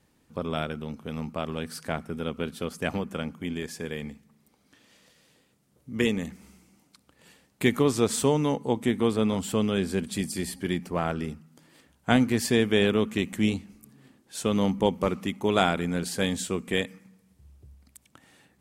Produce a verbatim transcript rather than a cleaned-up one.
parlare, dunque non parlo ex cattedra, perciò stiamo tranquilli e sereni. Bene, che cosa sono o che cosa non sono esercizi spirituali? Anche se è vero che qui sono un po' particolari, nel senso che